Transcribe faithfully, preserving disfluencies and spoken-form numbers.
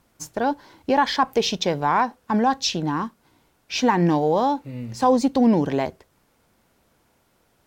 era șapte și ceva, am luat cina și la nouă mm. s-a auzit un urlet.